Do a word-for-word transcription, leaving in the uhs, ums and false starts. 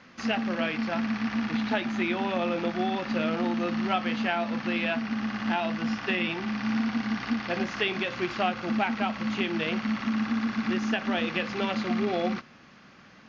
separator, which takes the oil and the water and all the rubbish out of the uh, out of the steam. Then the steam gets recycled back up the chimney. This separator gets nice and warm.